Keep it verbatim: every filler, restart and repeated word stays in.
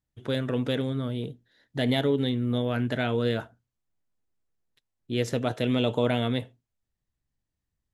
pueden romper uno y dañar uno y no va a entrar a la bodega. Y ese pastel me lo cobran a mí.